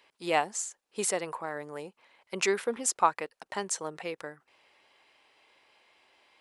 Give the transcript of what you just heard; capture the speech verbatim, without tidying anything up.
"Yes?" he said inquiringly, and drew from his pocket a pencil and paper.